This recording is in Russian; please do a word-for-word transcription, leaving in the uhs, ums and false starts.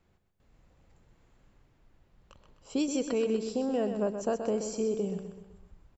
физика или химия двадцатая серия